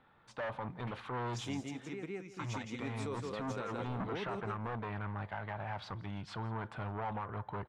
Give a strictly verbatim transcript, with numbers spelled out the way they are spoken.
stuff on, in the fridge. В сентябре тысяча девятьсот двадцатого года. And I'm like, I gotta have something to eat. So we went to Walmart real quick.